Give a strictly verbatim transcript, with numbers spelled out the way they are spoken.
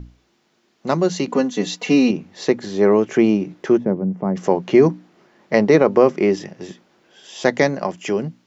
Number sequence is T six zero three two seven five four Q and date of birth is second of June